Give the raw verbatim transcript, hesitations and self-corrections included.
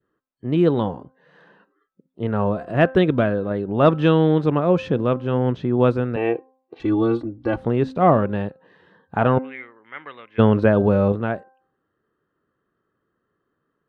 Nia Long. You know, I had to think about it. Like, Love Jones, I'm like, oh shit, Love Jones, she wasn't that. She was definitely a star in that. I don't really remember Love Jones that well. It's not